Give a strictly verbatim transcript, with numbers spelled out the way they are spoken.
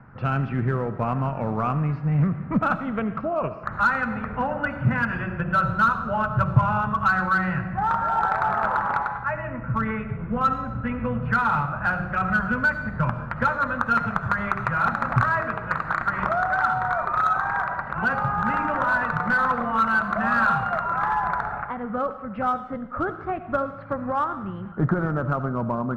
Times you hear Obama or Romney's name? Not even close. I am the only candidate that does not want to bomb Iran. I didn't create one single job as governor of New Mexico. Government doesn't create jobs, the private sector creates jobs. Let's legalize marijuana now. And a vote for Johnson could take votes from Romney. It could end up helping Obama.